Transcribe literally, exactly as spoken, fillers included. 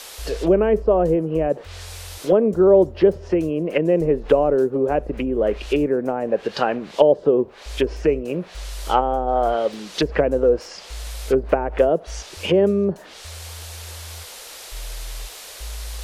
when I saw him, he had one girl just singing, and then his daughter, who had to be like eight or nine at the time, also just singing. Um, just kind of those those backups. Him.